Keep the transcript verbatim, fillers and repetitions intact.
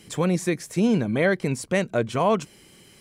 twenty sixteen, Americans spent a jaw